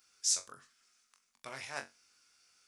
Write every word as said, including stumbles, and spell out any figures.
supper. But I had